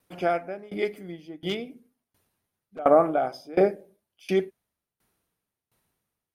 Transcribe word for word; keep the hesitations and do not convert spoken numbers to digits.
کردن یک ویژگی در آن لحظه چیپ